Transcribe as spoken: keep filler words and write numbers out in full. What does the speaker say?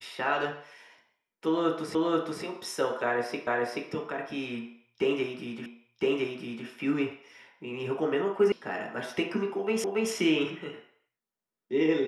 Fechada. Tô, tô, tô, tô sem opção, cara. Eu sei, cara, eu sei que tem um cara que entende aí de, de, entende aí de, de filme. E me recomenda uma coisa aí, cara. Mas tu tem que me convencer, convencer, hein? Beleza.